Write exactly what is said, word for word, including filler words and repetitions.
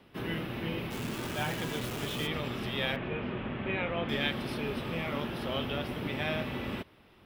Move me back to this machine on the Z-axis, clean out all the axes, clean out all the sawdust that we had.